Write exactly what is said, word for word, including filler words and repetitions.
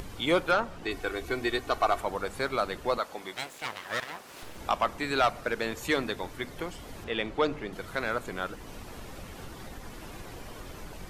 y otra de intervención directa para favorecer la adecuada convivencia a partir de la prevención de conflictos, el encuentro intergeneracional